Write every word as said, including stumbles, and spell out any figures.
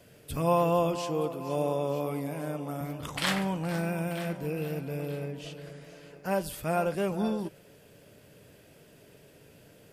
تا شد وای من خونه دلش از فرق او